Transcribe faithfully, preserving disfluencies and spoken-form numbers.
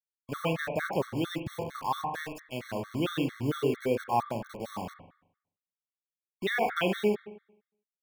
And that's a really good offense and a really, really good offensive line. Yeah, I mean,